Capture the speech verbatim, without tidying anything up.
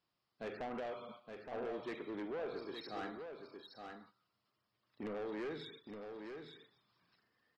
I found out I found how old Jacob really was at this time. Was at this time. You know how old he is? You know how old he is?